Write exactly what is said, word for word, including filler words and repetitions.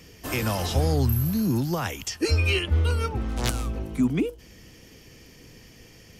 in a whole new light. You mean?